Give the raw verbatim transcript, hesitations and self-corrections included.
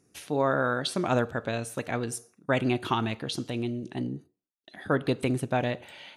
for some other purpose. Like I was writing a comic or something and, and heard good things about it.